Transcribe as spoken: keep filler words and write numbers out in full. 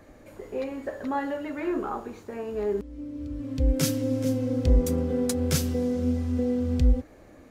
This is my lovely room I'll be staying in.